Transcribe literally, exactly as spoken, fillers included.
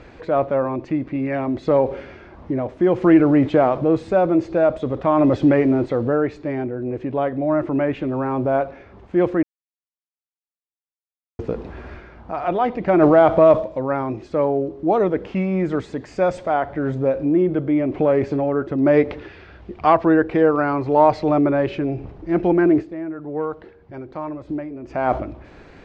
out there on T P M. So, you know, feel free to reach out. Those seven steps of autonomous maintenance are very standard, and if you'd like more information around that, feel free to with it. I'd like to kind of wrap up around, so what are the keys or success factors that need to be in place in order to make operator care rounds, loss elimination, implementing standard work, and autonomous maintenance happen?